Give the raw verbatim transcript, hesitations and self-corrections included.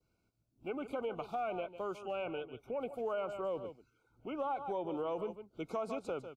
Then we come in behind that first laminate with twenty-four ounce roving. We like woven roving because it's a